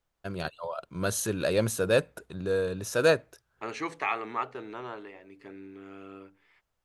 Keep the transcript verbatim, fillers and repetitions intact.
يعني هو مثل ايام السادات ل- للسادات. انا شفت على ما ان انا يعني كان